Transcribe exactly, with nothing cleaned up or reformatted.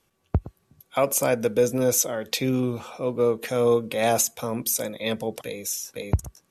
Outside the business are two Hogoco gas pumps and ample space.